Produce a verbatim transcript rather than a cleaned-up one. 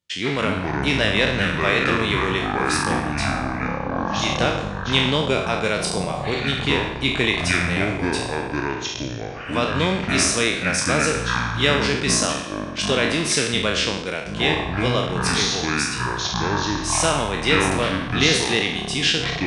юмором, и, наверное, поэтому его легко вспомнить. Итак, немного о городском охотнике и коллективной охоте. В одном из своих рассказов я уже писал, что родился в небольшом городке Вологодской области. С самого детства лес для ребятишек